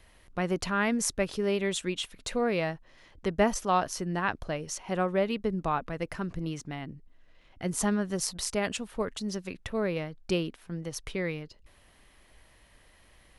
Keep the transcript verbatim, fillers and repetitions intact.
By the time speculators reached Victoria, the best lots in that place had already been bought by the company's men, and some of the substantial fortunes of Victoria date from this period.